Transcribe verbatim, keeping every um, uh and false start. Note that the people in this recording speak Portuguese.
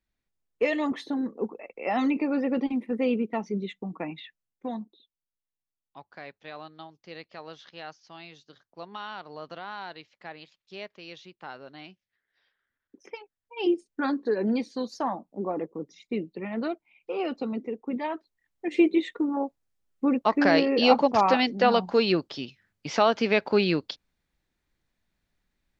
Eu não costumo. A única coisa que eu tenho que fazer é evitar sítios com cães. Ponto. Ok, para ela não ter aquelas reações de reclamar, ladrar e ficar irrequieta e agitada, né? Sim, é isso. Pronto, a minha solução, agora que eu desisti do treinador, é eu também ter cuidado nos sítios que vou. Porque, Ok, e o opá, comportamento dela não. com a Yuki? E se ela tiver com a Yuki?